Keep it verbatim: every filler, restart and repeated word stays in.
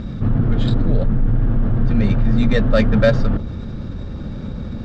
which is cool to me because you get like the best of